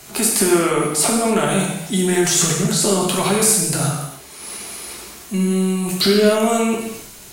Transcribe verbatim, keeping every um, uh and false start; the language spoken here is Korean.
팟캐스트 설명란에 이메일 주소를 써놓도록 하겠습니다. 음, 분량은